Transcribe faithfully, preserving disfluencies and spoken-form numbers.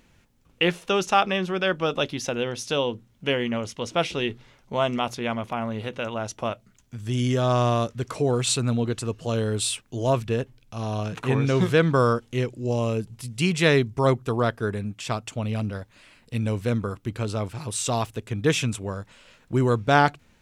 if those top names were there, but like you said, they were still very noticeable, especially when Matsuyama finally hit that last putt. The uh, the course, and then we'll get to the players, loved it. Uh, in November, it was D J broke the record and shot twenty under in November because of how soft the conditions were. We were back